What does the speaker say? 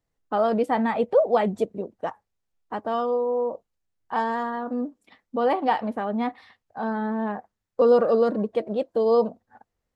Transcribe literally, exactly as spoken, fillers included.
Kalau di sana itu wajib juga? Atau um, boleh nggak misalnya uh, ulur-ulur dikit gitu?